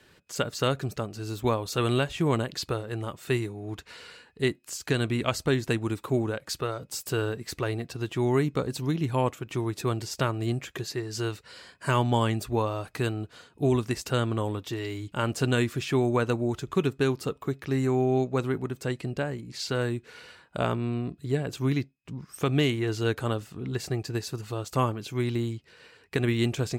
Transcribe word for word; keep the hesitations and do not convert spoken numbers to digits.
set of circumstances as well. So unless you're an expert in that field, it's going to be, I suppose they would have called experts to explain it to the jury, but it's really hard for a jury to understand the intricacies of how mines work and all of this terminology, and to know for sure whether water could have built up quickly or whether it would have taken days. So um, yeah, it's really, for me as a kind of listening to this for the first time, it's really going to be interesting